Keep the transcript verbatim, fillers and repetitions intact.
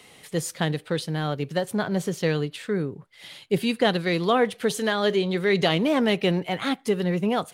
this kind of personality, but that's not necessarily true. If you've got a very large personality and you're very dynamic and, and active and everything else,